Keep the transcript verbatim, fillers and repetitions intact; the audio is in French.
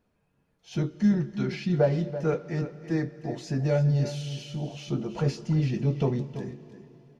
Ce culte shivaïte était pour ces derniers source de prestige et d'autorité.